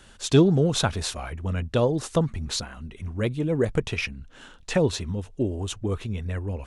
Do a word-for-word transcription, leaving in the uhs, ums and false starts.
still more satisfied when a dull thumping sound in regular repetition tells him of oars working in their roller.